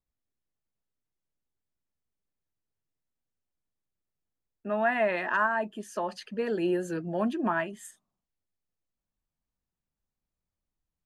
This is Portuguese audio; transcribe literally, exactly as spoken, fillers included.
Não é? Ai, que sorte, que beleza. Bom demais.